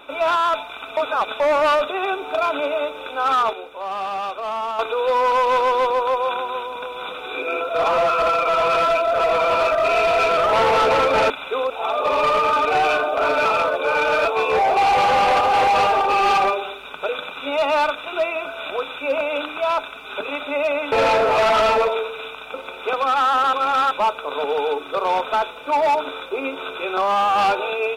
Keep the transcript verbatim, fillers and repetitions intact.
Я позаходим кранець на вагаду. При смертных мучениях скрипели. Вокруг грохот, шум и стеной.